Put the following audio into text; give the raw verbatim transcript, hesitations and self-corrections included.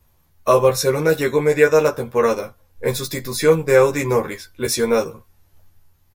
A Barcelona llegó mediada la temporada, en sustitución de Audi Norris, lesionado.